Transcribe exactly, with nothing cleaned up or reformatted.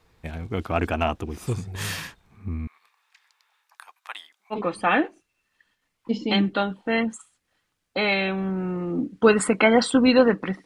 よくあるかなと思います。そうですね。うん、やっぱり。Poco sal. Entonces, eh, puede ser que haya subido de precio.